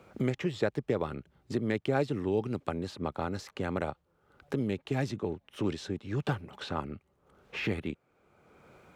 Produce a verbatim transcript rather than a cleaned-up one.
مےٚ چھ زیتہٕ پیوان ز مےٚ کیٛاز لوگ نہٕ پننس مکانس کیمرا تہٕ مےٚ کیٛاز گوٚو ژُورِ سۭتۍ یوٗتاہ نقصان۔ شہری